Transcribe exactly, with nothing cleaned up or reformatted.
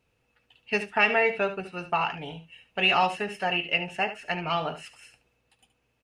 His primary focus was botany, but he also studied insects and molluscs.